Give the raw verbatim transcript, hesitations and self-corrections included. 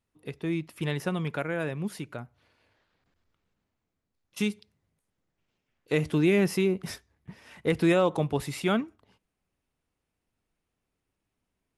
Estoy finalizando mi carrera de música. Sí, estudié, sí, he estudiado composición.